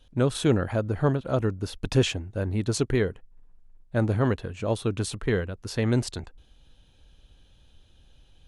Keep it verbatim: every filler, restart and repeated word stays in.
No sooner had the hermit uttered this petition than he disappeared, and the hermitage also disappeared at the same instant.